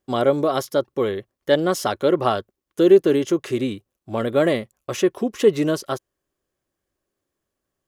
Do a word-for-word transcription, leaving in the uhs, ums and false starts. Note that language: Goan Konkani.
समारंभ आसतात पळय, तेन्ना साकर भात, तरेतरेच्यो खिरी, मणगणें, अशे खुबशे जिनस आस